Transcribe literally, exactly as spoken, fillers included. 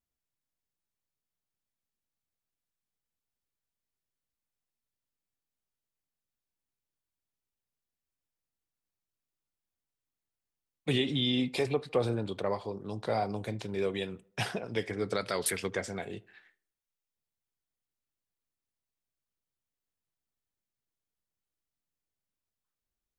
Oye, ¿y qué es lo que tú haces en tu trabajo? Nunca, nunca he entendido bien de qué se trata o qué es lo que hacen ahí.